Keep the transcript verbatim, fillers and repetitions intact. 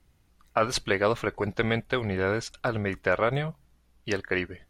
Ha desplegado frecuentemente unidades al Mediterráneo y al Caribe.